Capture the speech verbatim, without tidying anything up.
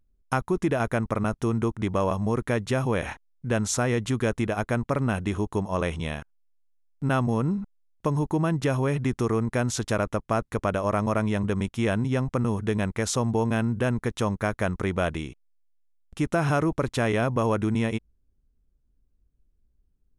Aku tidak akan pernah tunduk di bawah murka Yahweh, dan saya juga tidak akan pernah dihukum olehnya. Namun, penghukuman Yahweh diturunkan secara tepat kepada orang-orang yang demikian yang penuh dengan kesombongan dan kecongkakan pribadi. Kita harus percaya bahwa dunia ini